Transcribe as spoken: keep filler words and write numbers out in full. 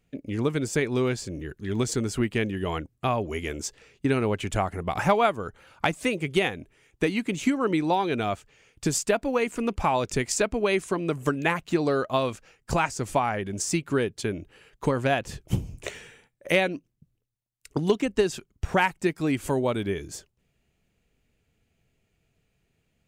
you're living in Saint Louis and you're you're listening this weekend, you're going, oh, Wiggins, you don't know what you're talking about. However, I think, again, that you can humor me long enough to step away from the politics, step away from the vernacular of classified and secret and Corvette, and look at this practically for what it is.